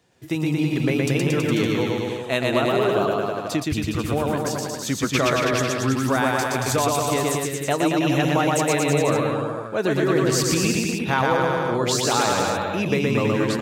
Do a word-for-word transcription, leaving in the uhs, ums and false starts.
Thing you need to maintain your vehicle and level it up to peak performance. Superchargers, roof racks, exhaust kits, L E D headlights, and more. Whether you're into speed, power, or style, eBay Motors